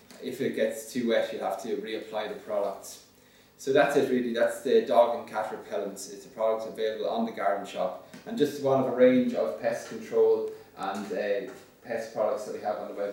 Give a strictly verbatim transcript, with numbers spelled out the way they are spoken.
If it gets too wet, you'll have to reapply the products. So that's it really, that's the dog and cat repellents. It's a product available on the Garden Shop, and just one of a range of pest control and uh, pest products that we have on the website.